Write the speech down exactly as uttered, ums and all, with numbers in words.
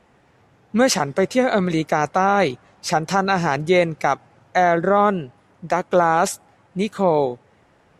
เมื่อฉันไปเที่ยวอเมริกาใต้ฉันทานอาหารเย็นกับแอรอน ดักลาส นิโคล